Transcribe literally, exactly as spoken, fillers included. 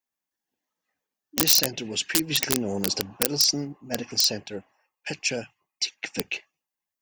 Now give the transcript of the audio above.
This center was previously known as the Belzon Medical Center, Petah Tikva.